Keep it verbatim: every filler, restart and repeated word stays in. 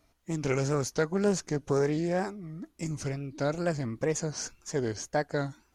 Entre los obstáculos que podrían enfrentar las empresas se destaca